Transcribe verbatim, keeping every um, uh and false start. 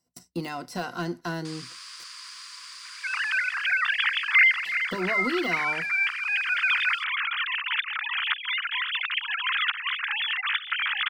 you know, to un, un but what we know